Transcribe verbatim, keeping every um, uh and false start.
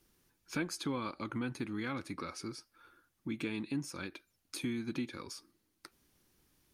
Thanks to our augmented reality glasses, we gain insight to the details.